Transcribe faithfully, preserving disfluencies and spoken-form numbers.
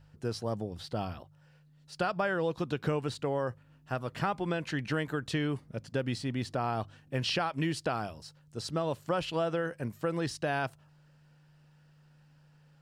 this level of style. Stop by your local Tecova store, have a complimentary drink or two, that's W C B style, and shop new styles. The smell of fresh leather and friendly staff